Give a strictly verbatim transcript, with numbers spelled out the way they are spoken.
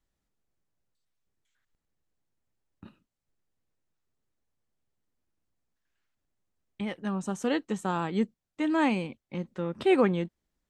え、でもさ、それってさ、言ってない、えっと、敬語に言っ